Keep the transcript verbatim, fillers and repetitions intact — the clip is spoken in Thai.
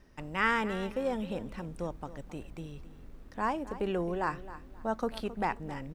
อันหน้านี้ก็ยังเห็นทำตัวปกติดีใครจะไปรู้ล่ะว่าเขาคิดแบบนั้น